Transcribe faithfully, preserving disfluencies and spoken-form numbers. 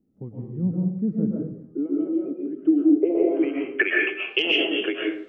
Opinion, que ça dit? L'ambiance est plutôt électrique. Électrique.